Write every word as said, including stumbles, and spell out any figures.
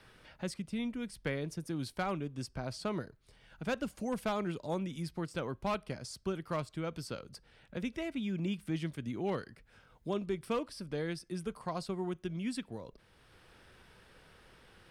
has continued to expand since it was founded this past summer. I've had the four founders on the Esports Network podcast, split across two episodes. I think they have a unique vision for the org. One big focus of theirs is the crossover with the music world.